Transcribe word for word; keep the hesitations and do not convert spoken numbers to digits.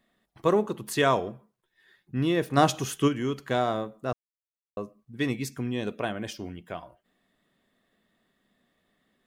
Първо като цяло, ние в нашото студио, така, да, винаги искам ние да правим нещо уникално.